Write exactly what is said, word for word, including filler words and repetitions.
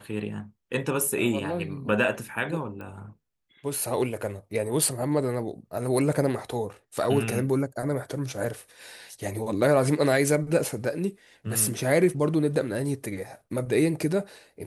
خير يعني. انت بس ايه يعني، والله بدأت في حاجة ب- ولا؟ بص هقول لك انا يعني، بص يا محمد، انا ب... انا بقول لك انا محتار في اول كلام، امم. بقول لك انا محتار مش عارف يعني. والله العظيم انا عايز ابدا، صدقني، بس امم. مش عارف برضو نبدا من انهي اتجاه مبدئيا كده.